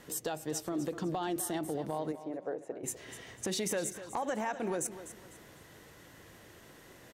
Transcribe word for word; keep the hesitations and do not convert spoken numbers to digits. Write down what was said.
stuff is from the combined sample of all these universities. So she says, all that happened was